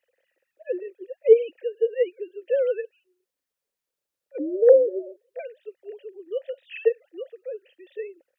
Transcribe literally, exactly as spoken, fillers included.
Ey kızım, ey kızım, devlet. Amazing, and supporter was not a ship, not a boat to be seen.